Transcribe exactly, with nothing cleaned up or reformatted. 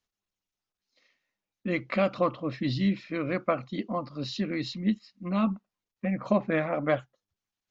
Les quatre autres fusils furent répartis entre Cyrus Smith, Nab, Pencroff et Harbert